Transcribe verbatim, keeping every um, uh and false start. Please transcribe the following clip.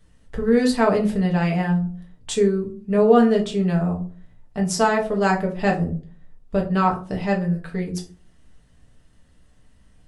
Peruse how infinite I am, to no one that you know, and sigh for lack of heaven, but not the heaven that creates